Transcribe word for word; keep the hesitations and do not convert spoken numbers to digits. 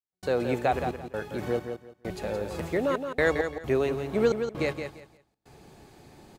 So you've got to be alert, you've really, really your toes. If you're not aware of what you're doing, you really, really get